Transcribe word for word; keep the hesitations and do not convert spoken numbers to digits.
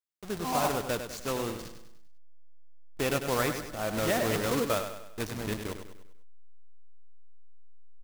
What they decide about that still is beta for race? I have no yeah, clue, really, but it's been into.